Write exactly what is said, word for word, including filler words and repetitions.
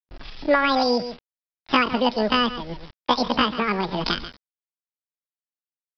smiley type of looking person that is the person I wanted to look at.